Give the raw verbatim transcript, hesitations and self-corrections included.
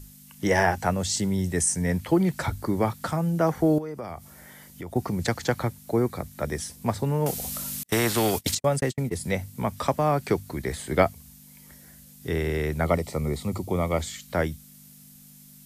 いやー楽しみですね。とにかくワカンダフォーエバー予告むちゃくちゃかっこよかったです。まあその映像一番最初にですね、まあカバー曲ですが、えー、流れてたのでその曲を流したい